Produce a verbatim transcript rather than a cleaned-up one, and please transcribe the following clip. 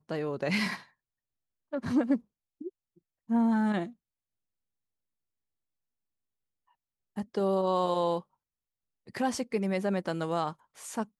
たようで。はい。あと、クラシックに目覚めたのは、サッ